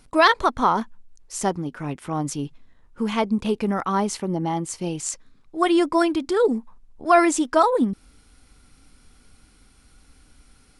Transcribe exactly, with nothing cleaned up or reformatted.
"Grandpapa!" suddenly cried Phronsie, who hadn't taken her eyes from the man's face. "What are you going to do? Where is he going?"